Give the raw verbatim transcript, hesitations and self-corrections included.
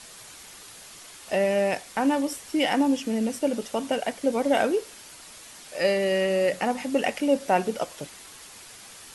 آه، انا بصي انا مش من الناس اللي بتفضل اكل بره قوي. آه، انا بحب الاكل بتاع البيت اكتر.